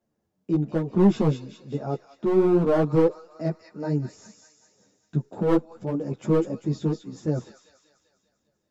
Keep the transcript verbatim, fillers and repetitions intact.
In conclusion, there are two rather apt lines to quote from the actual episode itself.